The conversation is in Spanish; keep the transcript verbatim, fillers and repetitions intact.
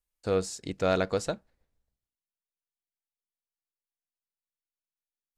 sos- y toda la cosa.